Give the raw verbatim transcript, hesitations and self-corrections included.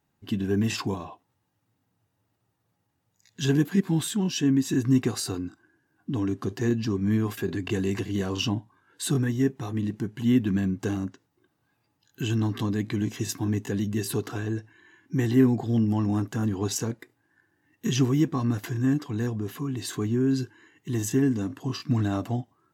qui devait m'échoir. J'avais pris pension chez Missus Nickerson, dont le cottage au mur fait de galets gris-argent sommeillait parmi les peupliers de même teinte. Je n'entendais que le crissement métallique des sauterelles, mêlé au grondement lointain du ressac, et je voyais par ma fenêtre l'herbe folle et soyeuse et les ailes d'un proche moulin à vent